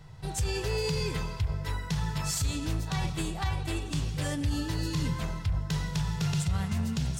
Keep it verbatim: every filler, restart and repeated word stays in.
心爱的爱的一个你，转一